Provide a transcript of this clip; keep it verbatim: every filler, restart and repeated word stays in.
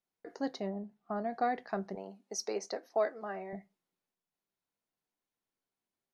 Platoon, Honor Guard Company is based at Fort Myer.